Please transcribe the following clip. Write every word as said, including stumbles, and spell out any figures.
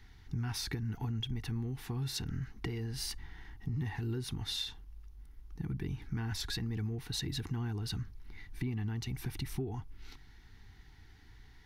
Masken und Metamorphosen des Nihilismus. That would be Masks and Metamorphoses of Nihilism, Vienna, nineteen fifty-four.